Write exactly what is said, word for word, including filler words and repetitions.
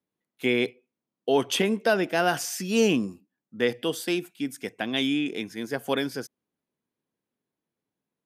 que ochenta de cada cien de estos safe kits que están allí en ciencias forenses